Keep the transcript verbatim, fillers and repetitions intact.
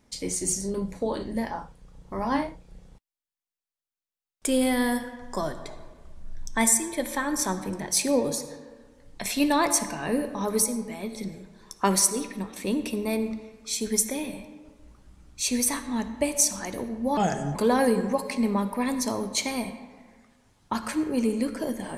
This, this is an important letter, alright? Dear God, I seem to have found something that's yours. A few nights ago, I was in bed and I was sleeping, I think, and then she was there. She was at my bedside, all white and glowing, rocking in my grand's old chair. I couldn't really look at her though.